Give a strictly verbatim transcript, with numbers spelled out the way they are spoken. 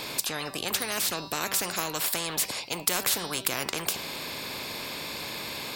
during the International Boxing Hall of Fame's induction weekend in